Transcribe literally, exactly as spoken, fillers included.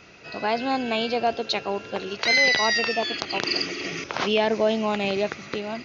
तो गाइस मैं नई जगह तो चेकआउट कर ली, चलो एक और जगह जाके चेकआउट कर लेते हैं। We are going on area fifty one.